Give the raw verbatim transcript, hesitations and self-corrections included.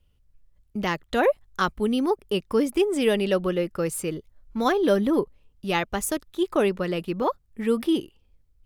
Doctor আপুনি মোক একৈছ দিন জিৰণি ল'বলৈ কৈছিল। মই ল'লো। ইয়াৰ পাছত কি কৰিব লাগিব? ৰোগী